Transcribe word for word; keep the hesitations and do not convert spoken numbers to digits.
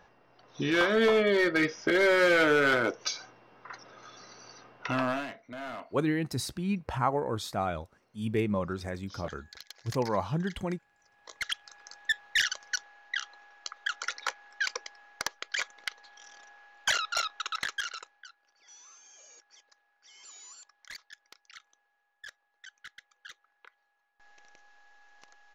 Yay, they fit! Alright, now. Whether you're into speed, power, or style, eBay Motors has you covered. With over one hundred twenty...